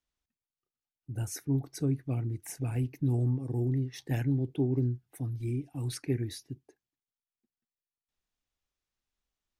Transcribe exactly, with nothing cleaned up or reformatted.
Das Flugzeug war mit zwei Gnome-Roni-Sternmotoren von je ausgerüstet.